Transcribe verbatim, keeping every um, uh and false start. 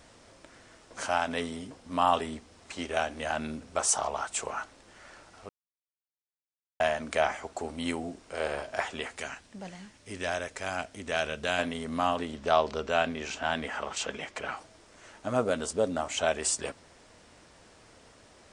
خانەی ماڵی پیرانیان بە ساڵاچوان لایەنگا حکومی و ئەهلەکان ئیدارەکە ئیدارەدانی ماڵی داڵدەدانی ژنانی هەڕەشە لێکراوە ئەمە بەنسبەت ناو شاری سلێم